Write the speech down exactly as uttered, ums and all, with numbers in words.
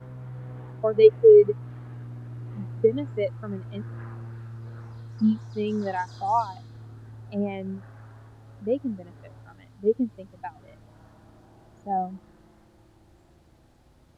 or they could benefit from an deep thing that I thought, and they can benefit from it. They can think about it. So